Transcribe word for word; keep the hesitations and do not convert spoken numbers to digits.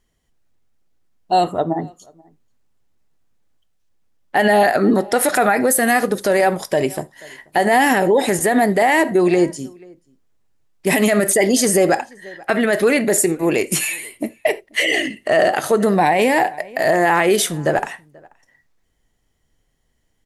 اه فاهمك. انا متفقه معاك بس انا هاخده بطريقه مختلفه. انا هروح الزمن ده بولادي. يعني ما تسالنيش ازاي بقى، قبل ما اتولد بس بولادي. اخدهم معايا، آه، اعيشهم ده بقى.